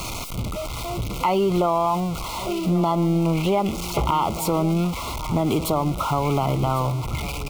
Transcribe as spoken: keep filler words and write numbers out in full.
Ei lawng nan rianh ahcun nan i cawm kho lai lo.